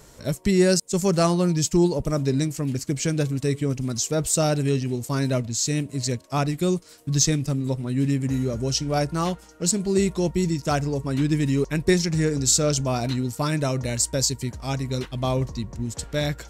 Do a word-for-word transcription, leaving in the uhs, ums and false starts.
F P S. So for downloading this tool, open up the link from description that will take you onto my this website where you will find out the same exact article with the same thumbnail of my YouTube video you are watching right now, or simply copy the title of my YouTube video and paste it here in the search bar, and you will find out that specific article about the booster pack.